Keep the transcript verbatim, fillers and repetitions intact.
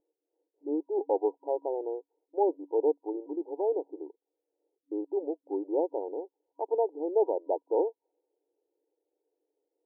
এইটো অৱস্থাৰ কাৰণে মই বিপদত পৰিম বুলি ভবাই নাছিলো। এইটো মোক কৈ দিয়াৰ কাৰণে আপোনাক ধন্যবাদ ডাক্তৰ।